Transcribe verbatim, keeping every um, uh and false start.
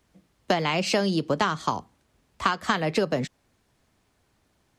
本来生意不大好，他看了这本书